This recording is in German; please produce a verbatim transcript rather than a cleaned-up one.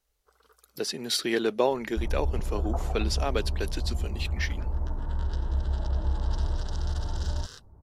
Das industrielle Bauen geriet auch in Verruf, weil es Arbeitsplätze zu vernichten schien.